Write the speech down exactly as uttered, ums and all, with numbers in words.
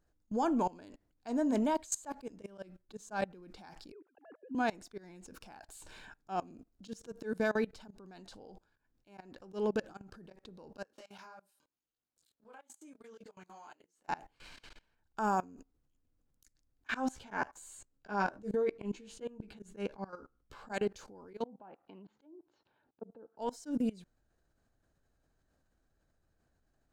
one moment, and then the next second they like decide to attack you. My experience of cats, um, just that they're very temperamental and a little bit unpredictable, but they have, what I see really going on is that um, house cats, uh, they're very interesting because they are predatorial by instinct, but they're also these